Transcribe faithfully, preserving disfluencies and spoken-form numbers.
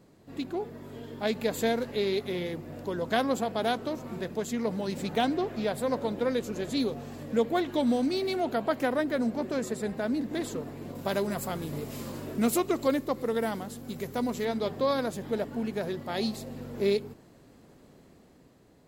Hay que hacer, eh, eh, colocar los aparatos, después irlos modificando y hacer los controles sucesivos, lo cual como mínimo capaz que arranca en un costo de sesenta mil pesos para una familia. Nosotros con estos programas, y que estamos llegando a todas las escuelas públicas del país, eh,